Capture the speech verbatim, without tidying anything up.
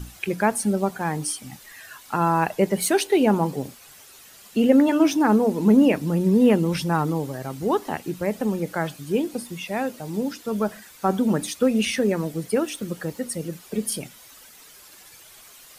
откликаться на вакансии. А это все, что я могу? Или мне нужна новая, мне, мне нужна новая работа, и поэтому я каждый день посвящаю тому, чтобы подумать, что еще я могу сделать, чтобы к этой цели прийти.